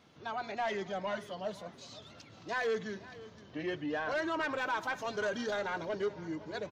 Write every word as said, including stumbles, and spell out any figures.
Na one na ye gi am oiso oiso. Nya ye gi. Do ye bia. When you remember about five hundred here na na one dey ku ye ku.